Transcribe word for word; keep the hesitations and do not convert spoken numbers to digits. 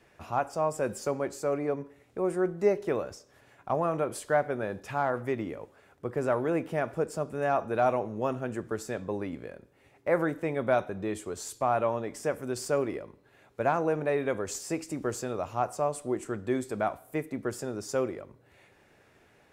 Hot sauce had so much sodium, it was ridiculous. I wound up scrapping the entire video because I really can't put something out that I don't one hundred percent believe in. Everything about the dish was spot on except for the sodium, but I eliminated over sixty percent of the hot sauce, which reduced about fifty percent of the sodium.